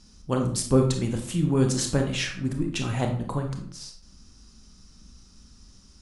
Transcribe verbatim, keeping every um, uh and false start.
One of them spoke to me the few words of Spanish with which I had an acquaintance.